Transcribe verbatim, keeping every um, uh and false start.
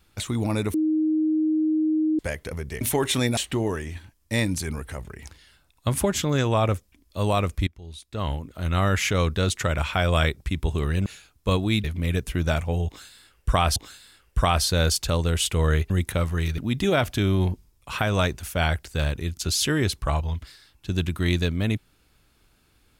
We wanted a aspect of addiction. Unfortunately, the story ends in recovery. Unfortunately, a lot of a lot of people's don't, and our show does try to highlight people who are in, but we have made it through that whole process, process, tell their story, recovery. We do have to highlight the fact that it's a serious problem to the degree that many